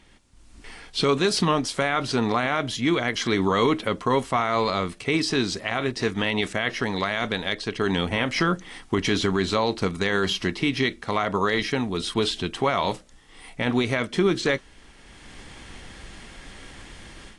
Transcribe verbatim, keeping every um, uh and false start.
So this month's Fabs and Labs, you actually wrote a profile of Case's Additive Manufacturing Lab in Exeter, New Hampshire, which is a result of their strategic collaboration with Swiss to twelve. And we have two executives